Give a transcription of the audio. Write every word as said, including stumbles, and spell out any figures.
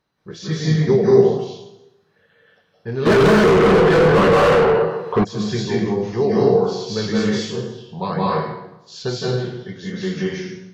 receiving yours. An electromagnetic consisting of yours, Melissus, mine, sensitive exudation.